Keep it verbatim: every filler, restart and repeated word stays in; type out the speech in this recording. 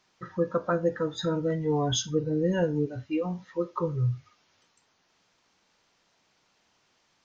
que fue capaz de causar daño a su verdadera admiración fue Connor.